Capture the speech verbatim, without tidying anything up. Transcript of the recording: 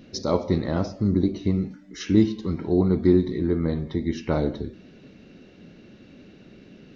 ist auf den ersten Blick hin schlicht und ohne Bildelemente gestaltet.